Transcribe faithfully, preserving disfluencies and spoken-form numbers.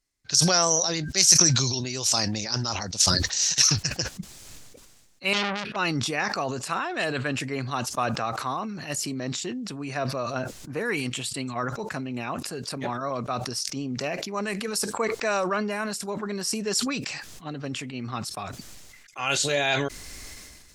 Because, well, I mean, basically Google me, you'll find me. I'm not hard to find. And we find Jack all the time at adventure game hotspot dot com. As he mentioned, we have a, a very interesting article coming out to, tomorrow yep. about the Steam Deck. You want to give us a quick uh, rundown as to what we're going to see this week on Adventure Game Hotspot? Honestly, I haven't